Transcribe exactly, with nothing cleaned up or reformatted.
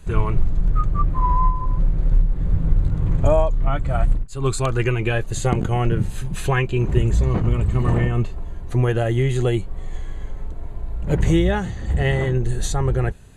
doing. Oh, okay. So it looks like they're going to go for some kind of flanking thing. So I'm going to come around from where they usually appear, and some are going to